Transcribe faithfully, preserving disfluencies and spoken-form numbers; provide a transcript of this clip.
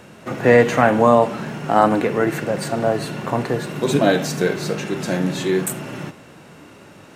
Prepare, train well, um, and get ready for that Sunday's contest. What's made it such a good team this year?